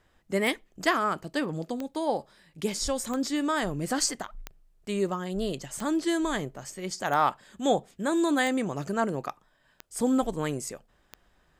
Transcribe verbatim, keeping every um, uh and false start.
でね、じゃあ例えばもともと月賞さんじゅうまんえんを目指してたっていう場合に、じゃあさんじゅうまんえん達成したらもう何の悩みもなくなるのか。そんなことないんですよ。